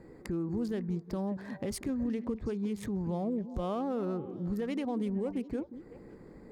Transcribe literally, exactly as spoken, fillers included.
que vos habitants, est-ce que vous les côtoyez souvent ou pas? Vous avez des rendez-vous avec eux?